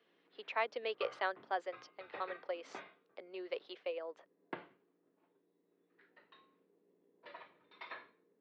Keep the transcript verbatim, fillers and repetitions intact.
He tried to make it sound pleasant and commonplace, and knew that he failed.